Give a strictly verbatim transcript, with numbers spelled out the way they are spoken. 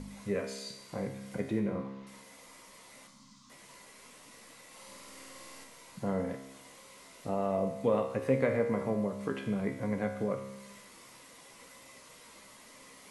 Yes, I, I do know. All right. Uh, well, I think I have my homework for tonight. I'm gonna have to what?